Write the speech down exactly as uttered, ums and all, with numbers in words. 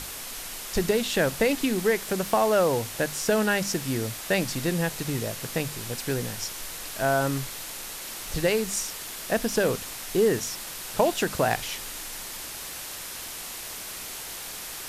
today's show. Thank you, Rick, for the follow. That's so nice of you. Thanks. You didn't have to do that, but thank you. That's really nice. Um, today's episode is Culture Clash.